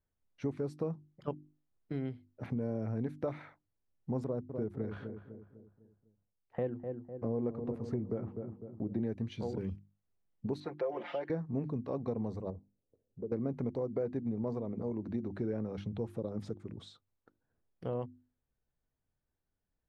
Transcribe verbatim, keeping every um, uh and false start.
شوف يا اسطى، طب. امم احنا هنفتح مزرعة فراخ. حلو. اقول لك التفاصيل بقى والدنيا هتمشي قول. ازاي. بص، انت اول حاجة ممكن تأجر مزرعة، بدل ما انت ما تقعد بقى تبني المزرعة من اول وجديد وكده، يعني عشان توفر على نفسك فلوس. اه.